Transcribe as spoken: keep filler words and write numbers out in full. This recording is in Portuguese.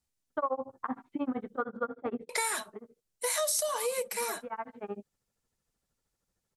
Estou acima de todos vocês. Rica! Eu sou rica!